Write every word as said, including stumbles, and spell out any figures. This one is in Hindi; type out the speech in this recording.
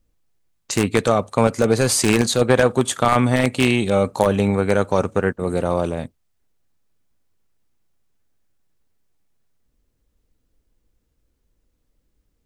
ठीक है, तो आपका मतलब ऐसा सेल्स वगैरह कुछ काम है कि कॉलिंग वगैरह कॉर्पोरेट वगैरह वाला है?